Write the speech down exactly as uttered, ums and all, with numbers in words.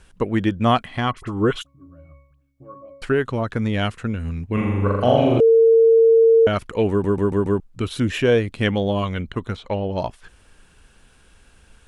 but we did not have to risk the raft for about three o'clock in the afternoon when we were almost raft over. The Suchet came along and took us all off.